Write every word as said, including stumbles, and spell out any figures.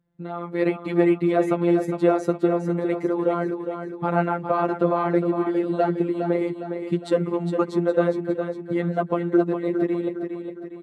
நான் வெரைட்டி வெரைட்டியா சமையல் செஞ்சு அசத்தணும்னு நினைக்கிற ஒரு ஆளு. ஆனா நான் பார்த்த வாடகை வீடு எல்லாத்துலயுமே கிச்சன் ரொம்ப சின்னதா இருக்குது. என்ன பண்றதுன்னு தெரியல தெரியல தெரியல